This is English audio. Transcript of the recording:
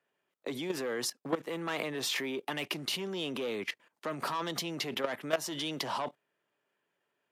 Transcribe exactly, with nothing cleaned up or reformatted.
users within my industry, and I continually engage, from commenting to direct messaging to help